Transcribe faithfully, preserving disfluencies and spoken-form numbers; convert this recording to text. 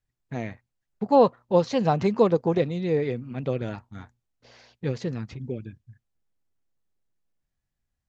哎，不过我现场听过的古典音乐也蛮多的啊，啊有现场听过的。